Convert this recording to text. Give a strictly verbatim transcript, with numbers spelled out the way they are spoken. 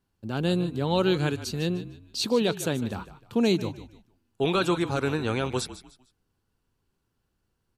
나는 영어를 가르치는 시골 약사입니다. 토네이도. 온 가족이 바르는 영양보습.